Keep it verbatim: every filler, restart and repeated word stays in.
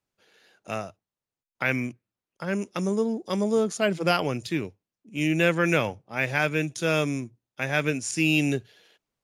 Uh, I'm I'm I'm a little I'm a little excited for that one too. You never know. I haven't um I haven't seen